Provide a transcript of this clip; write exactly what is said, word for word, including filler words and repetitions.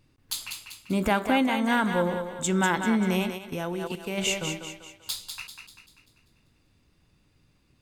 Nitakwenda ng'ambo Jumanne ya wiki kesho.